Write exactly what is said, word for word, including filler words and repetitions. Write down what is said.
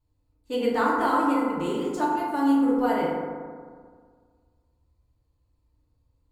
எங்க தாத்தா எனக்கு டெய்லி சாக்லேட் வாங்கி கொடுப்பாரு.